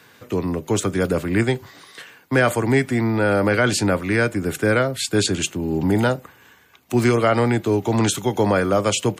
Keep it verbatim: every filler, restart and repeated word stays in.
τον Κώστα Τριανταφυλλίδη, με αφορμή την μεγάλη συναυλία τη Δευτέρα στις τέσσερις του μήνα που διοργανώνει το Κομμουνιστικό Κόμμα Ελλάδας στο